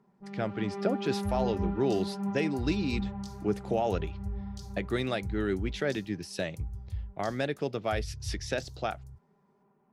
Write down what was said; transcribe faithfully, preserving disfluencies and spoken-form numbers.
companies don't just follow the rules, they lead with quality. At Greenlight Guru, we try to do the same. Our medical device success platform